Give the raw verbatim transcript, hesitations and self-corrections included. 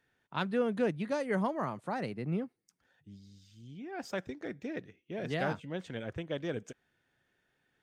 I'm doing good. You got your homer on Friday, didn't you? Yes, I think I did. Yes, yeah. Now that you mentioned it, I think I did. It's